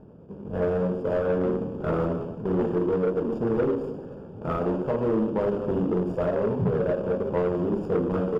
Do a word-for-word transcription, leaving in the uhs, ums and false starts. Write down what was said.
And so um, we will be there for two weeks. Uh, we probably won't be in sailing for about thirty-five years, so we won't